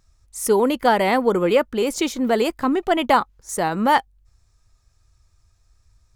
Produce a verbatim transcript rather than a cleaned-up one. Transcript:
சோனிகாரன் ஒரு வழியா பிளேஸ்டேஷன் விலைய கம்மி பண்ணிட்டான். செம்ம.